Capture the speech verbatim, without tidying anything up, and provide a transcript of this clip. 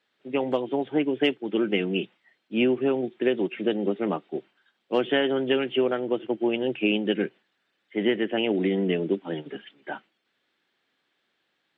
국영방송 서해구사의 보도를 내용이 이유 회원국들에 노출되는 것을 막고 러시아의 전쟁을 지원하는 것으로 보이는 개인들을 제재 대상에 올리는 내용도 반영됐습니다.